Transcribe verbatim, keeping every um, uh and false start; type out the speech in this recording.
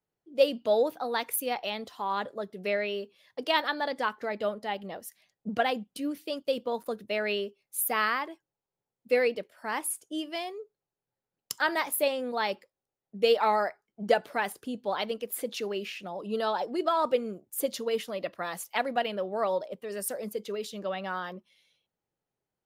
they both, Alexia and Todd, looked very, again, I'm not a doctor, I don't diagnose, but I do think they both looked very sad, very depressed even. I'm not saying like they are depressed people. I think it's situational. You know, like we've all been situationally depressed. Everybody in the world, if there's a certain situation going on,